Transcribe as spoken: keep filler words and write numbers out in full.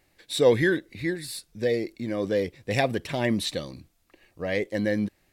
So here, here's they, you know, they, they have the time stone, right? And then